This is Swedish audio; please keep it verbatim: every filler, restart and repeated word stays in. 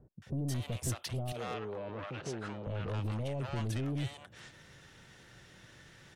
tidningsartiklar och recensioner av originaltrilogin.